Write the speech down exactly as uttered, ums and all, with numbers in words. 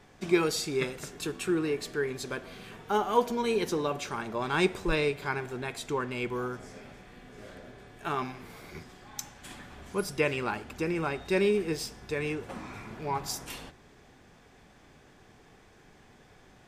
to go see it to truly experience it. But uh, ultimately, it's a love triangle, and I play kind of the next door neighbor. Um, what's Denny like? Denny like Denny is Denny wants.